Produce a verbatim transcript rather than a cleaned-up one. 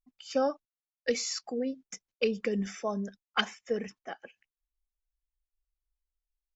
parcio ysgwyd ei gynffon a thrydan.